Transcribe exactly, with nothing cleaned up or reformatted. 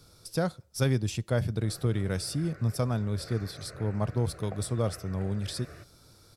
В гостях заведующий кафедрой истории России Национального исследовательского Мордовского государственного университета